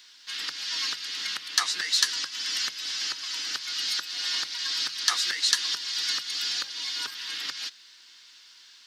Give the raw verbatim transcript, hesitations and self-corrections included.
House Nation. House Nation.